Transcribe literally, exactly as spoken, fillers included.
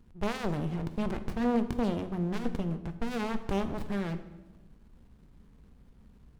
Barely had Hubert turned the key when knocking at the far off gate was heard.